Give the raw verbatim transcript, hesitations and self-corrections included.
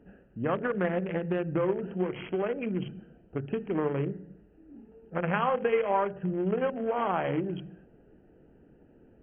younger men, and then those who are slaves particularly, on how they are to live lives